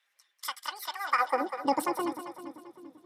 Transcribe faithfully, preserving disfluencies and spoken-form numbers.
Před první světovou válkou byl poslancem